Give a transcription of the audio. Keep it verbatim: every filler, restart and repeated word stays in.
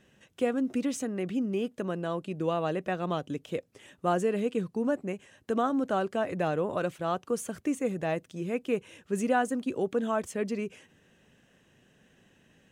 Kevin Pietersen ने भी नेक तमन्नाओं की दुआ वाले पैगामात लिखे। वाज़ेह रहे कि हुकूमत ने तमाम मुताल्लिका इदारों और अफराद को सख्ती से हिदायत की है कि वज़ीर आज़म की ओपन हार्ट सर्जरी